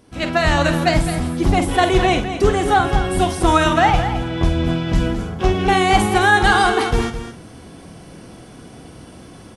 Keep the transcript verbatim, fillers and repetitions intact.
Crêpeur de fesses qui fait saliver tous les hommes sauf son Hervé. Mais c'est un homme